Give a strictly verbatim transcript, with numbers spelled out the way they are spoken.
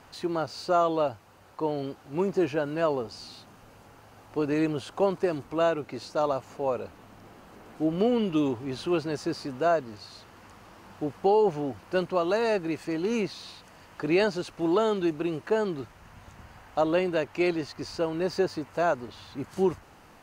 Se uma sala com muitas janelas, poderíamos contemplar o que está lá fora. O mundo e suas necessidades, o povo tanto alegre e feliz, crianças pulando e brincando, além daqueles que são necessitados e por